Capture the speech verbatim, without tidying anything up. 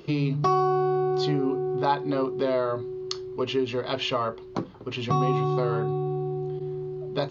key to that note there, which is your F sharp, which is your major third.